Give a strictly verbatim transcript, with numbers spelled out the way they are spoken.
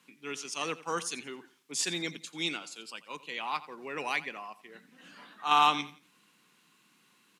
There was this other person who was sitting in between us. It was like, okay, awkward. Where do I get off here? Um,